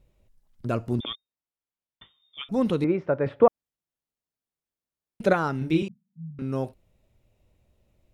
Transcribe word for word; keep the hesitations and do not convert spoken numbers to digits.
dal punto, dal punto di vista testuale entrambi hanno